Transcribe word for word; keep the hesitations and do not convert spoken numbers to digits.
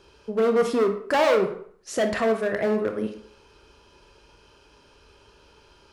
Away with you! Go! Said Tulliver angrily.